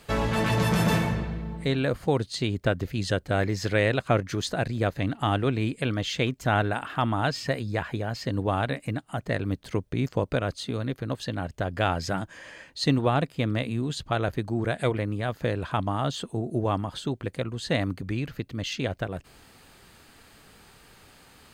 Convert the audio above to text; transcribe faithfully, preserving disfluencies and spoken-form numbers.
Il-forzi tad-difiża tal-Iżrael ħarġu stqarrija fejn qalu li l-mexxej tal-Ħamas Yahya Sinwar inqatel mit-truppi f'operazzjoni fin-nofsinhar ta' Gaza. Sinwar kien meqjus bħala figura ewlenija fil-Ħamas u huwa maħsub li kellu sehem kbir fit-tmexxija tal